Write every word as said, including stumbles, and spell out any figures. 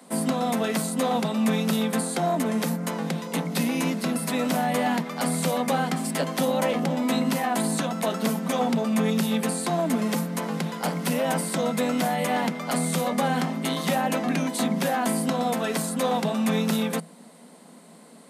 Снова и снова мы невесомы, и ты единственная особа, с которой у меня все по-другому. Мы невесомы, а ты особенная особа, и я люблю тебя снова и снова. Мы невесомы.